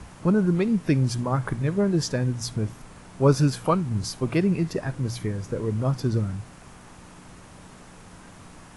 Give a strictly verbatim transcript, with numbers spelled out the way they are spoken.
One of the many things Mark could never understand in Smith was his fondness for getting into atmospheres that were not his own.